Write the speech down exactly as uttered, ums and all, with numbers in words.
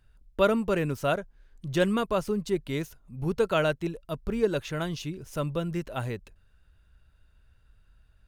परंपरेनुसार, जन्मापासूनचे केस भूतकाळातील अप्रिय लक्षणांशी संबंधित आहेत.